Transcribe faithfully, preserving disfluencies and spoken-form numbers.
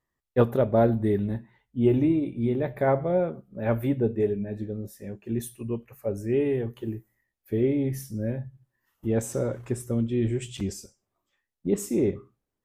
É o trabalho dele, né? E ele, e ele acaba, é a vida dele, né? Digamos assim, é o que ele estudou para fazer, é o que ele fez, né? E essa questão de justiça. E esse